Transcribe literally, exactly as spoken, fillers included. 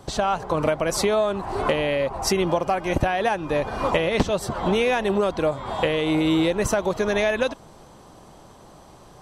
Con represión, eh, sin importar quién está adelante. Eh, ellos niegan en un otro, eh, y en esa cuestión de negar el otro